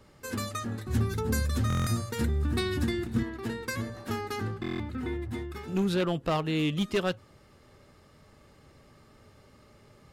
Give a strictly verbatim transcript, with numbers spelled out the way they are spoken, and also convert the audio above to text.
Nous allons parler littérature.